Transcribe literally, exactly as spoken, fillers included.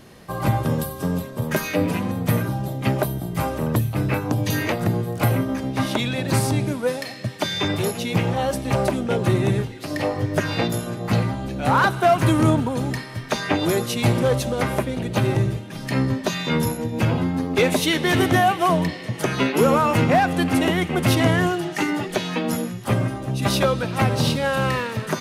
She lit a cigarette and she passed it to my lips. I felt the room move when she touched my fingertips. If she be the devil, well, I'll have to take my chance. She showed me how to shine.